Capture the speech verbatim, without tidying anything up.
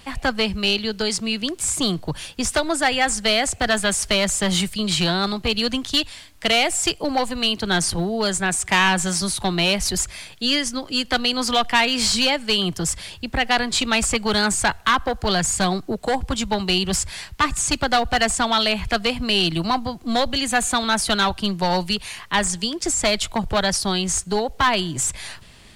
Alerta Vermelho dois mil e vinte e cinco. Estamos aí às vésperas das festas de fim de ano, um período em que cresce o movimento nas ruas, nas casas, nos comércios e, e também nos locais de eventos. E para garantir mais segurança à população, o Corpo de Bombeiros participa da Operação Alerta Vermelho, uma mobilização nacional que envolve as vinte e sete corporações do país.